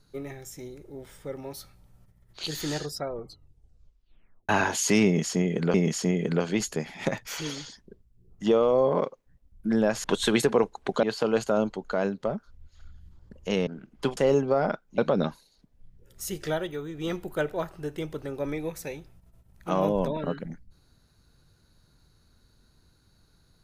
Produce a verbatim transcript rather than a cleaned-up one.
Delfines así, uf, fue hermoso. Delfines rosados. Ah, sí, sí, lo- sí, sí, los viste. Sí. Yo las pues, subiste por Pucallpa, yo solo he estado en Pucallpa. Eh, ¿tu selva? Selva no. Sí, claro, yo viví en Pucallpa bastante tiempo, tengo amigos ahí. Un Oh, ok. montón.